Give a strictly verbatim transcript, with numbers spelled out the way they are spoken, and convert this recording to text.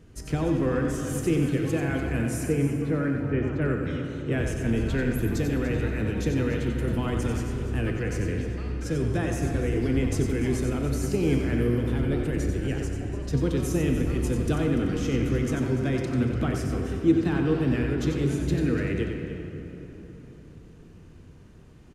Skull burns, steam comes out, and steam turns this turbine. Yes, and it turns the generator, and the generator provides us electricity. So basically, we need to produce a lot of steam, and we will have electricity, yes. To put it simply, it's a dynamo machine, for example, based on a bicycle. You pedal and energy is generated.